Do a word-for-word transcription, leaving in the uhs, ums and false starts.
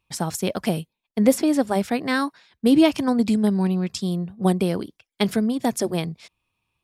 yourself, say, okay, in this phase of life right now, maybe I can only do my morning routine one day a week. And for me, that's a win.